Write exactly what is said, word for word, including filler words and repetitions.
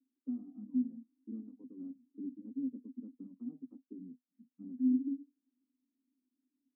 が、あの、いろんなことが続き始めた時だったのかなと勝手に、あの、